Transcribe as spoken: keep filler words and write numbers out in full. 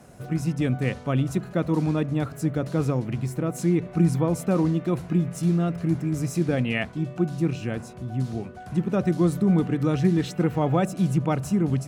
Президенты. Политик, которому на днях ЦИК отказал в регистрации, призвал сторонников прийти на открытые заседания и поддержать его. Депутаты Госдумы предложили штрафовать и депортировать